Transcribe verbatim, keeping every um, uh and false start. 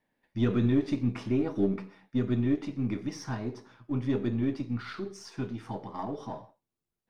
Wir benötigen Klärung, wir benötigen Gewissheit und wir benötigen Schutz für die Verbraucher.